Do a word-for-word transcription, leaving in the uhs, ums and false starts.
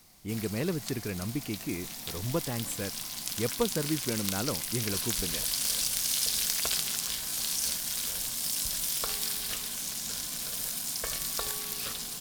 எங்க மேல வச்சிருக்கிற நம்பிக்கைக்கு ரொம்ப தேங்க்ஸ் சார். எப்ப சர்வீஸ் வேணும்னாலும் எங்களை கூப்பிடுங்க.